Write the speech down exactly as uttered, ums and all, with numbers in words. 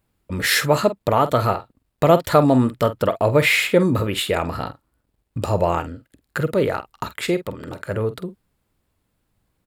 श्वः प्रातः प्रथमं तत्र अवश्यं भविष्यामः। भवान् कृपया आक्षेपं न करोतु।